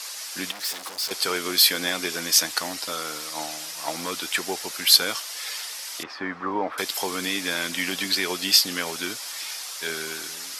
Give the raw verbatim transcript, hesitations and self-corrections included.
Le Duke, c'est un concept révolutionnaire des années cinquante euh, en, en mode turbopropulseur. Et ce hublot, en fait, provenait d'un, du Leduc zéro dix numéro deux, euh,